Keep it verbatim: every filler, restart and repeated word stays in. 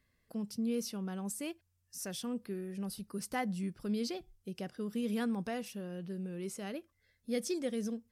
continuer sur ma lancée, sachant que je n'en suis qu'au stade du premier jet, et qu'a priori rien ne m'empêche de me laisser aller. Y a-t-il des raisons